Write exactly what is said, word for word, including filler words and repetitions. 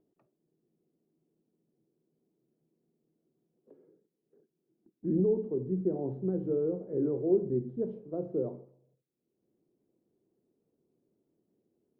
Une autre différence majeure est le rôle des Kirschwasser.